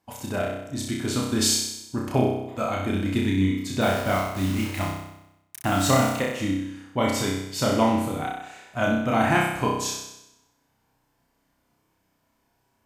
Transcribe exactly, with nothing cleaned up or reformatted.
of today is because of this report that I'm going to be giving you today about the income. And I'm sorry I've kept you waiting so long for that, um, but I have put